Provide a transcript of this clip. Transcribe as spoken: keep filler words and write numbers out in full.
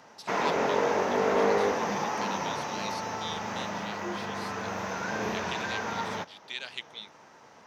Sim, sim, não, não precisa se tornar apenas mais imediatista, aquele negócio de ter a recompensa